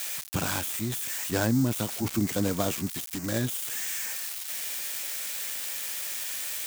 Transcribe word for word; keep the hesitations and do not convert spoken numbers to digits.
πράσεις για να μην μας ακούσουν και ανεβάζουν τις τιμές.